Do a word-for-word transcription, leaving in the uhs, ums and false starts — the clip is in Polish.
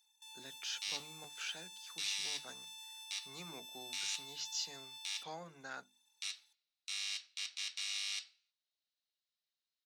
lecz pomimo wszelkich usiłowań nie mógł wznieść się ponad